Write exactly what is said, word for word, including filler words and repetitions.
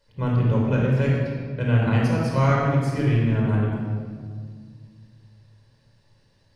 Man den Dopplereffekt, wenn ein Einsatzwagen mit Sirene an einem